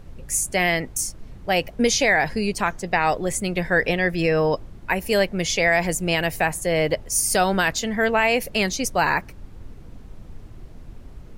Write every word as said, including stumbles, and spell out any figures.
extent, like Mishara, who you talked about, listening to her interview, I feel like Mishara has manifested so much in her life, and she's Black.